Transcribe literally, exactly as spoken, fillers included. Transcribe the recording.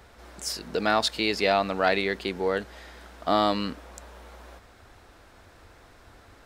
It's, the mouse key is, yeah, on the right of your keyboard. Um,